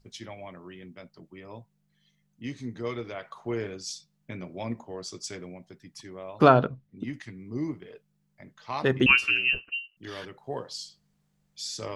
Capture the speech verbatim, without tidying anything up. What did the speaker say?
that you don't want to reinvent the wheel, you can go to that quiz in the one course, let's say the one fifty-two L, claro. And you can move it and copy it to your other course. So